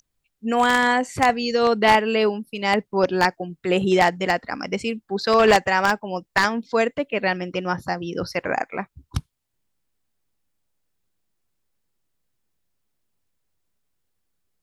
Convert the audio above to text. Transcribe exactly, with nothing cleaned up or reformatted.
no ha sabido darle un final por la complejidad de la trama. Es decir, puso la trama como tan fuerte que realmente no ha sabido cerrarla.